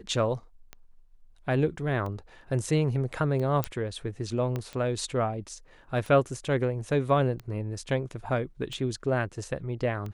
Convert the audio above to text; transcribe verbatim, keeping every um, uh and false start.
Mitchell!" I looked round, and seeing him coming after us with his long, slow strides, I fell to struggling so violently in the strength of hope that she was glad to set me down.